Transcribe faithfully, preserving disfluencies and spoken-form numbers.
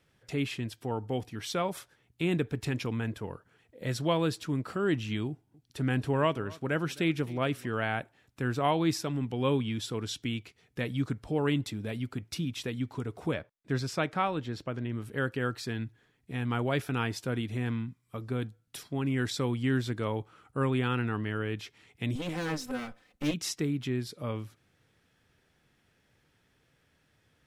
expectations for both yourself and a potential mentor, as well as to encourage you to mentor others. Whatever stage of life you're at, there's always someone below you, so to speak, that you could pour into, that you could teach, that you could equip. There's a psychologist by the name of Erik Erikson, and my wife and I studied him a good twenty or so years ago, early on in our marriage, and he has the eight stages of